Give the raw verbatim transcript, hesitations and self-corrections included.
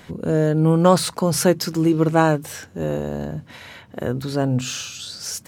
Uh, no nosso conceito de liberdade uh, uh, dos anos